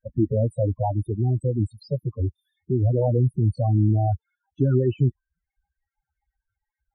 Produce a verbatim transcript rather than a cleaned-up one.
of people outside the province, but Manitoba specifically, who had a lot of influence on uh, generations